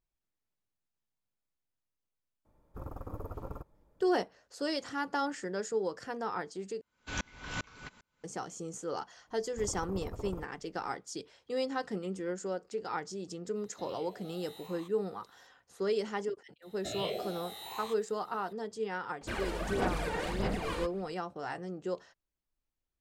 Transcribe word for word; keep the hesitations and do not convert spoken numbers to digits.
对，所以他当时的时候，我看到耳机这个小心思了，他就是想免费拿这个耳机，因为他肯定觉得说这个耳机已经这么丑了，我肯定也不会用了，所以他就肯定会说，可能他会说啊，那既然耳机都已经这样了，反正你也肯定不会问我要回来，那你就